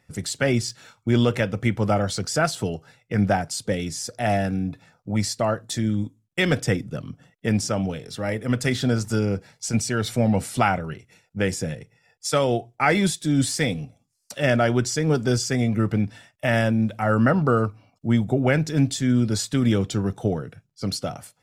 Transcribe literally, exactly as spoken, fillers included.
space, we look at the people that are successful in that space and we start to imitate them in some ways, right? Imitation is the sincerest form of flattery, they say. So I used to sing, and I would sing with this singing group. And, and I remember we went into the studio to record some stuff.